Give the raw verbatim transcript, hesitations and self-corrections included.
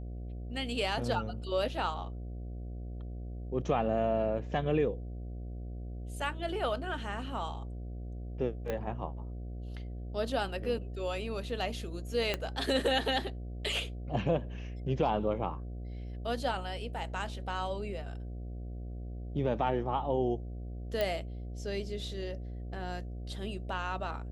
那你给他转了多少？我转了三个六。三个六，那还好。对对，还好。我转的更多，因为我是来赎罪的。你转了多少？我转了一百八十八欧元。一百八十八欧。对，所以就是呃乘以八吧。